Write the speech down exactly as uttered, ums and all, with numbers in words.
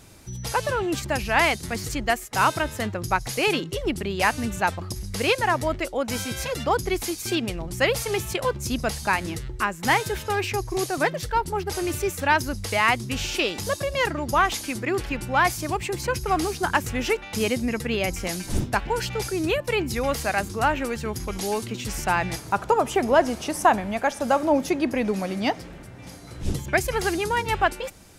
который уничтожает почти до ста процентов бактерий и неприятных запахов. Время работы от десяти до тридцати минут, в зависимости от типа ткани. А знаете, что еще круто? В этот шкаф можно поместить сразу пять вещей. Например, рубашки, брюки, платья, в общем, все, что вам нужно освежить перед мероприятием. Такой штукой не придется разглаживать его в футболке часами. А кто вообще гладит часами? Мне кажется, давно утюги придумали, нет? Спасибо за внимание, подписывайтесь.